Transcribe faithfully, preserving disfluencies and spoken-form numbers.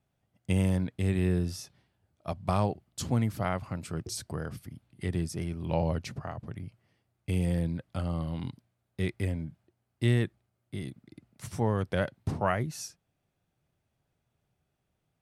and it is about twenty-five hundred square feet. It is a large property, and um, it, and it, it for that price,